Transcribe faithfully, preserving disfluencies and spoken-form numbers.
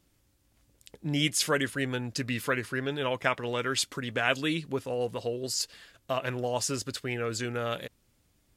needs Freddie Freeman to be Freddie Freeman in all capital letters pretty badly with all of the holes uh, and losses between Ozuna